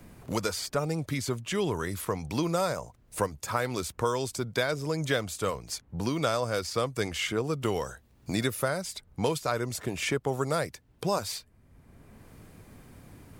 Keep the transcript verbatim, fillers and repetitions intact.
With a stunning piece of jewelry from Blue Nile. From timeless pearls to dazzling gemstones, Blue Nile has something she'll adore. Need it fast? Most items can ship overnight. Plus,